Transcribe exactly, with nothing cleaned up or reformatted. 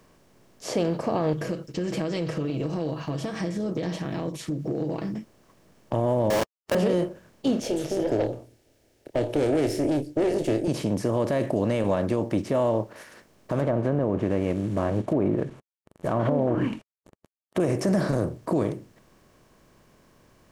情况可就是条件可以的话，我好像还是会比较想要出国玩。哦，但是疫情之后，哦，对我也是疫，我也是觉得疫情之后在国内玩就比较，坦白讲，真的我觉得也蛮贵的。然后，对，真的很贵。